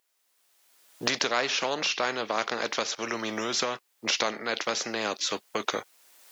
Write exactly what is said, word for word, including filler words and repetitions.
Die drei Schornsteine waren etwas voluminöser und standen etwas näher zur Brücke.